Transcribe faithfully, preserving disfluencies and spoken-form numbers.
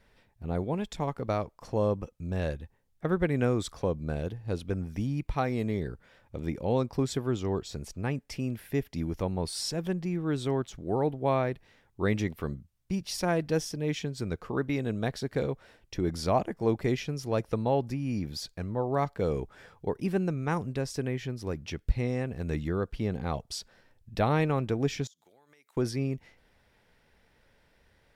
and I want to talk about Club Med. Everybody knows Club Med has been the pioneer of the all-inclusive resort since nineteen fifty, with almost seventy resorts worldwide, ranging from beachside destinations in the Caribbean and Mexico to exotic locations like the Maldives and Morocco, or even the mountain destinations like Japan and the European Alps. Dine on delicious gourmet cuisine